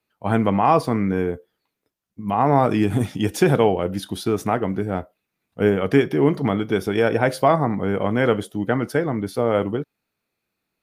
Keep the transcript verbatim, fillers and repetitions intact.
Og han var meget sådan, øh, meget, meget irriteret over, at vi skulle sidde og snakke om det her. Øh, og det, det undrer mig lidt. Altså, jeg, jeg har ikke svaret ham, øh, og Nader, hvis du gerne vil tale om det, så er du vel.